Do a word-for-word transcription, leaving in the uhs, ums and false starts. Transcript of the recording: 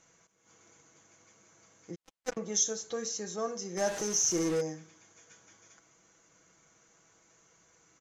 викинги шестой сезон девятая серия